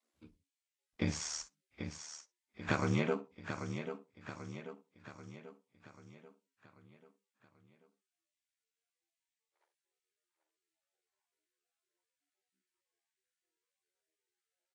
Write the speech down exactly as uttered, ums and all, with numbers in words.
Es, es, es carroñero, es carroñero, es carroñero, es carroñero, es carroñero, carroñero, carroñero.